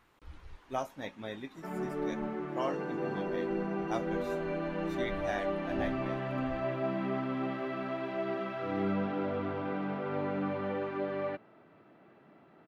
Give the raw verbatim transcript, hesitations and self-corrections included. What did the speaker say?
Last night my little sister crawled into my bed after she'd had a nightmare.